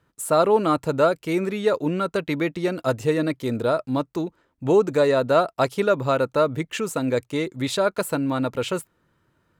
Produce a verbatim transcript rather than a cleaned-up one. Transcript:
ಸಾರೋನಾಥದ ಕೇಂದ್ರೀಯ ಉನ್ನತ ಟಿಬೆಟಿಯನ್ ಅಧ್ಯಯನ ಕೇಂದ್ರ ಮತ್ತು ಬೋಧ್ ಗಯಾದ ಅಖಿಲ ಭಾರತ ಭಿಕ್ಷು ಸಂಘಕ್ಕೆ ವಿಶಾಕ ಸನ್ಮಾನ ಪ್ರಶಸ್ತಿ